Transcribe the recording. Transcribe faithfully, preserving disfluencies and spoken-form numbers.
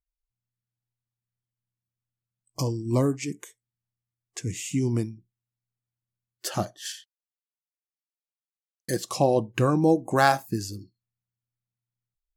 allergic to human touch. It's called dermographism.